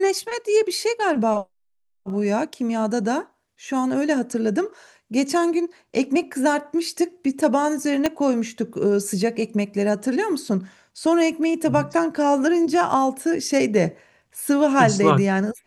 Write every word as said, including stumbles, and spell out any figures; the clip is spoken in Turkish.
Leşme diye bir şey galiba bu ya kimyada da. Şu an öyle hatırladım. Geçen gün ekmek kızartmıştık. Bir tabağın üzerine koymuştuk e, sıcak ekmekleri hatırlıyor musun? Sonra ekmeği Evet. tabaktan kaldırınca altı şeyde sıvı haldeydi Islah. yani